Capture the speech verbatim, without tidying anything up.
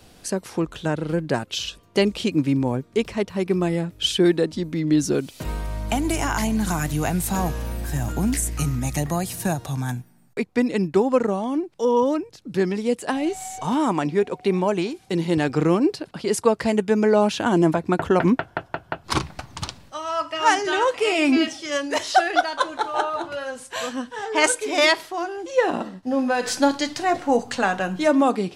Ich sag voll klarere Datsch. Dann kicken wir mal. Ich heit Heike Meier. Schön, dass ihr bei mir seid. N D R eins Radio M V. Für uns in Mecklenburg-Vorpommern. Ich bin in Doberan und bimmel jetzt Eis. Ah, oh, man hört auch den Molly im Hintergrund. Ach, hier ist gar keine Bimmelange an, dann wag mal kloppen. Oh Gott, hallo, Engelchen. Schön, dass du da bist. Hast du hergefunden? Ja. Nun möchtest du noch die Treppe hochklattern. Ja, mag ich.